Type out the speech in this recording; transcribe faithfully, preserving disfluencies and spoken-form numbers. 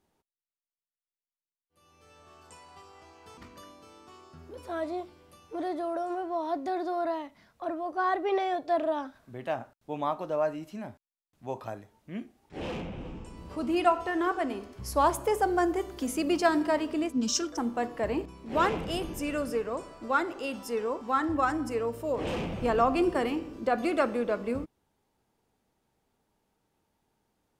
पिताजी, मेरे जोड़ों में बहुत दर्द हो रहा है और बुखार भी नहीं उतर रहा। बेटा, वो माँ को दवा दी थी ना, वो खा ले। हुँ? खुद ही डॉक्टर ना बने। स्वास्थ्य संबंधित किसी भी जानकारी के लिए निशुल्क संपर्क करें one eight zero zero one eight zero one one zero four या लॉग इन करें डब्ल्यू डब्ल्यू डब्ल्यू